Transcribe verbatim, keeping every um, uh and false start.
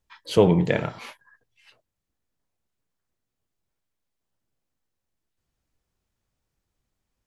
勝負みたいな。